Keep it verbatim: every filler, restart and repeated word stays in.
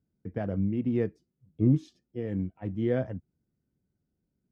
that immediate boost in idea and